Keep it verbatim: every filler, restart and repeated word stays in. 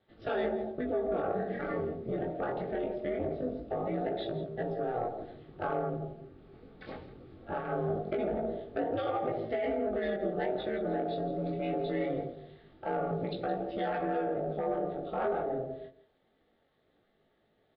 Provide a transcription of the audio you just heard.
So we talk about um, you know, five different experiences of the election as well. Um, um, anyway, but notwithstanding the variable nature of elections in P N G, um, which both Tiago and Colin have highlighted,